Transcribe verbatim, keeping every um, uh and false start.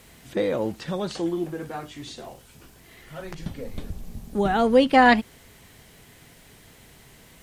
Fail, tell us a little bit about yourself. How did you get here? Well, we got